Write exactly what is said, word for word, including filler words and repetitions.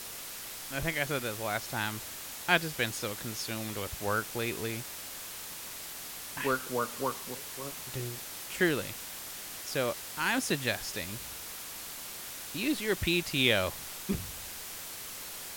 I think I said this last time. I've just been so consumed with work lately. Work, work, work, work, work. Dude, truly. So, I'm suggesting use your P T O.